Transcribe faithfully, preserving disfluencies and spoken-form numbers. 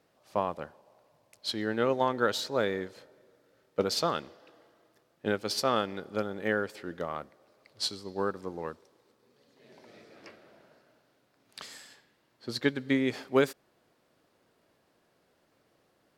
Father. So you're no longer a slave, but a son. And if a son, then an heir through God. This is the word of the Lord. So it's good to be with